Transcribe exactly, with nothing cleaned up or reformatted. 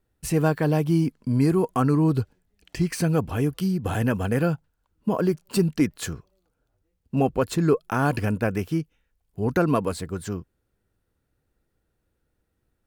सेवाका लागि मेरो अनुरोध ठिकसँग भयो कि भएन भनेर म अलिक चिन्तित छु। म पछिल्लो आठ घन्टादेखि होटलमा बसेको छु।